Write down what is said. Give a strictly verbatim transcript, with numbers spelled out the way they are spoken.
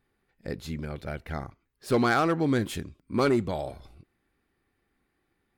at gmail dot com. So my honorable mention, Moneyball.